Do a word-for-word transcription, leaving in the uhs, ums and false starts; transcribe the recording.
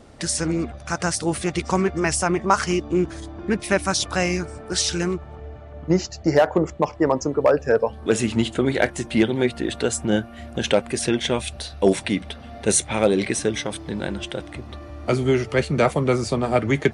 Das ist eine Katastrophe. Die kommen mit Messer, mit Macheten, mit Pfefferspray. Das ist schlimm. Nicht die Herkunft macht jemand zum Gewalttäter. Was ich nicht für mich akzeptieren möchte, ist, dass eine, eine Stadtgesellschaft aufgibt. Dass es Parallelgesellschaften in einer Stadt gibt. Also wir sprechen davon, dass es so eine Art Wicked